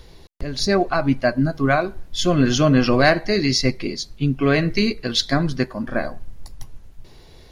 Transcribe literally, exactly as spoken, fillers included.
El seu hàbitat natural són les zones obertes i seques, incloent-hi els camps de conreu.